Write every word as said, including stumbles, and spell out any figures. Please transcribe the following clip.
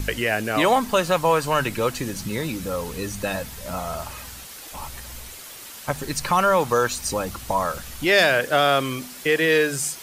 But yeah, no. You know, one place I've always wanted to go to that's near you though is that. Uh, fuck. I, it's Conor Oberst's like bar. Yeah, um, it is.